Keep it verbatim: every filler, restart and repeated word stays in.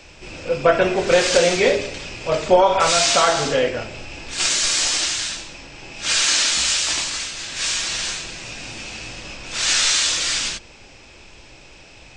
Button को press करेंगे और फॉग आना स्टार्ट हो जाएगा।